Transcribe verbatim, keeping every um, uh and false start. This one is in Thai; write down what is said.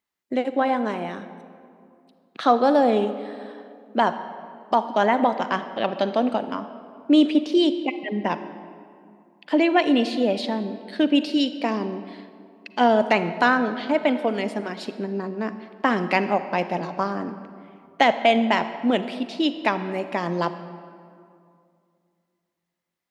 เรียกว่ายังไงอะ เขาก็เลยแบบบอก ตอนแรกบอกต่อ อะ กลับมาตอนต้นก่อนเนาะ มีพิธีการแบบ เขาเรียกว่า initiation คือพิธีการ เอ่อ แต่งตั้งให้เป็นคนในสมาชิกนั้น ๆ น่ะ ต่างกันออกไปแต่ละบ้าน แต่เป็นแบบเหมือนพิธีกรรมในการรับ